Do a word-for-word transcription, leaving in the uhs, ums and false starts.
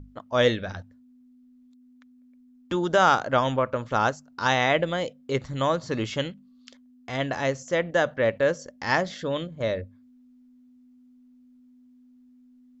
Now oil bath. To the round bottom flask, I add my ethanol solution and I set the apparatus as shown here.